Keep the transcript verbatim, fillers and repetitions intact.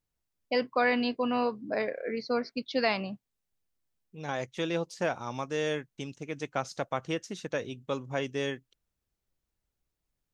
Help করেনি, কোনো resource কিচ্ছু দেয়নি? না, অ্যাকচুয়ালি হচ্ছে আমাদের টিম থেকে যে কাজটা পাঠিয়েছি সেটা ইকবাল ভাইদের